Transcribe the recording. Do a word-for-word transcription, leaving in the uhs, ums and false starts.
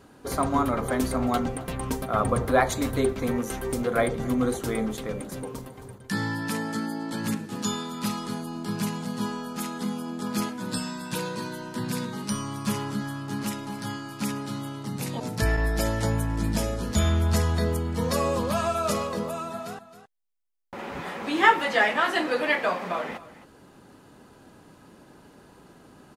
someone or offend someone, uh, but to actually take things in the right humorous way in which they are being spoken. We have vaginas and we're going to talk about it.